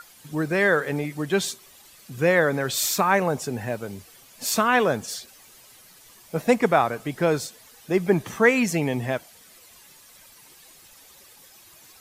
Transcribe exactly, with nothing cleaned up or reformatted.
we're there and he, we're just there and there's silence in heaven. Silence. Now think about it, because they've been praising in heaven.